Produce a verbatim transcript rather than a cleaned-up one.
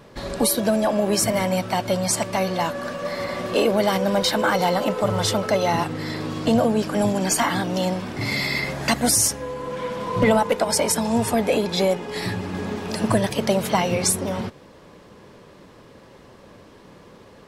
Gusto daw niya umuwi sa nanay at tatay niya sa Tarlac. Eh, wala naman siya maalalang impormasyon, kaya inuuwi ko lang muna sa amin. Tapos, lumapit ako sa isang home for the aged. Doon ko nakita yung flyers niyo.